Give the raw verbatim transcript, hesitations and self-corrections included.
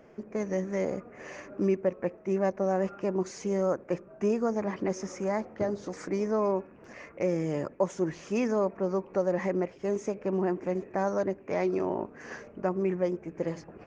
que desde mi perspectiva, toda vez que hemos sido testigos de las necesidades que han sufrido eh, o surgido producto de las emergencias que hemos enfrentado en este año dos mil veintitrés.